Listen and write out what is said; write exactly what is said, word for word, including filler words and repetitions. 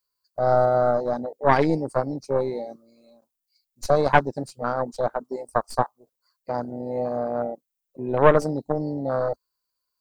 آه يعني واعيين وفاهمين شوية يعني، مش أي حد تمشي معاه ومش أي حد ينفع تصاحبه يعني. آه اللي هو لازم يكون